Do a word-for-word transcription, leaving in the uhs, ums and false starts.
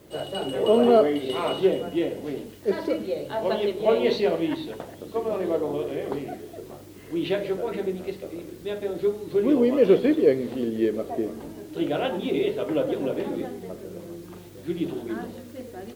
con ah bien, bien, oui. Premier, premier service. Comme dans les wagons, eh, oui. Oui, je, je crois que j'avais dit qu'est-ce que. Mais enfin, je, je oui, oui, mais je sais bien qu'il y est marqué. Trigalan y est, ça vous l'a dit, on l'avait vu. Je dis trop vite.